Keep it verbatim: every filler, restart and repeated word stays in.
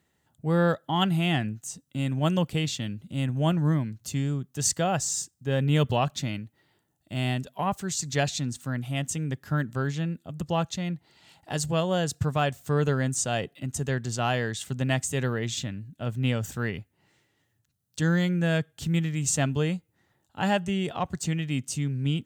We're on hand in one location, in one room, to discuss the Neo blockchain and offer suggestions for enhancing the current version of the blockchain, as well as provide further insight into their desires for the next iteration of Neo three. During the community assembly, I had the opportunity to meet